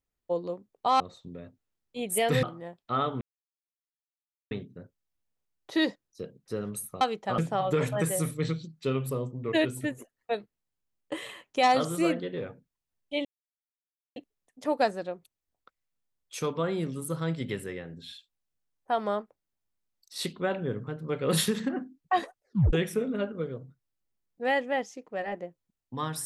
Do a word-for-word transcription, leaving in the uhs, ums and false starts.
Oğlum. Aa, Olsun be. iyi canım. ya. A mıydı? Tüh. C- canım sağ Abi tamam sağ olsun dörtte hadi. sıfır. Canım sağ olsun dörtte Dörtte sıfır. sıfır. Hazırsan Gelsin. geliyor. Çok hazırım. Çoban yıldızı hangi gezegendir? Tamam. Şık vermiyorum. Hadi bakalım. Direkt söyle hadi bakalım. Ver ver şık ver hadi. Mars,